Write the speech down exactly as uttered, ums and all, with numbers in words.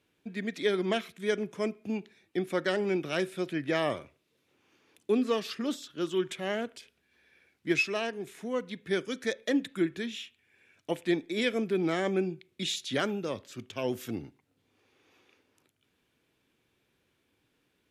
die mit ihr gemacht werden konnten im vergangenen Dreivierteljahr. Unser Schlussresultat: Wir schlagen vor, die Perücke endgültig auf den ehrenden Namen Ichtjander zu taufen.